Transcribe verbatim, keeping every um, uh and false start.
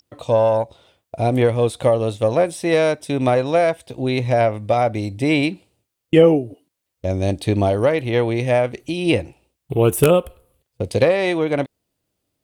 Call. I'm your host, Carlos Valencia. To my left, we have Bobby D. Yo. And then to my right here, we have Ian. What's up? So today we're going to